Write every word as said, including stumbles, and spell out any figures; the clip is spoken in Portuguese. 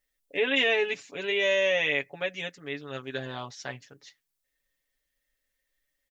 Ele é, ele, ele é comediante mesmo na vida real, Seinfeld.